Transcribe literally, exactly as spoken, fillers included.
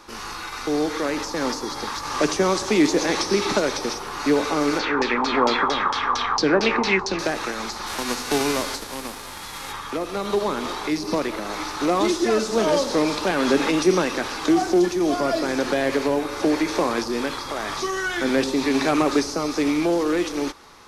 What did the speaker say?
Four great sound systems. A chance for you to actually purchase your own living work of art. So let me give you some backgrounds on the four lots on offer. Lot number one is Bodyguard. Last year's winners from Clarendon in Jamaica, who fooled you all by playing a bag of old forty-fives in a clash. Unless you can come up with something more original.